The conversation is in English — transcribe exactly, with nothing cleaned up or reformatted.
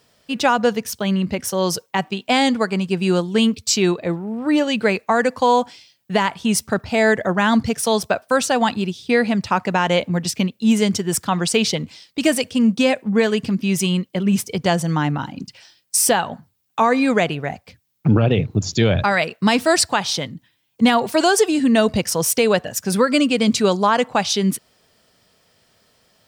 job of explaining pixels. At the end, we're going to give you a link to a really great article that he's prepared around pixels. But first, I want you to hear him talk about it. And we're just going to ease into this conversation because it can get really confusing. At least it does in my mind. So are you ready, Rick? I'm ready. Let's do it. All right. My first question. Now, for those of you who know pixels, stay with us because we're going to get into a lot of questions.